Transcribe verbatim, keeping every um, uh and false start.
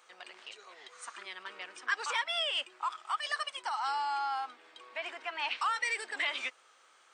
malagkit. Sa kanya naman meron sa mukha. Abo si Ami! Okay lang kami dito. Um, very good kami. Oh, very good kami. Very good.